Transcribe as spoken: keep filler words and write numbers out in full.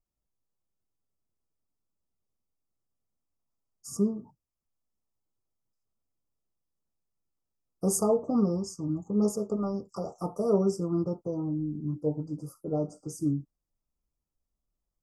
Sim, é só o começo. No começo eu também, a- até hoje eu ainda tenho um, um pouco de dificuldade, tipo assim,